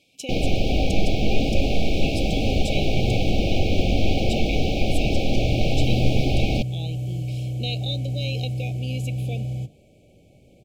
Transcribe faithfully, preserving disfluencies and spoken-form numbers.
Now on the way I've got music from